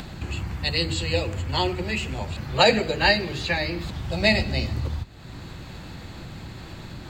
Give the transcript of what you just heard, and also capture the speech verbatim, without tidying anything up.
and N C Os, non-commissioned officers. Later, the name was changed, the Minutemen.